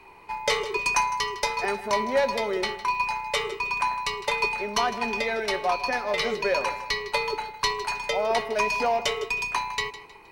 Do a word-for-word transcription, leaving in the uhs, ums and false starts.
And from here going, imagine hearing about ten of these bells, all playing short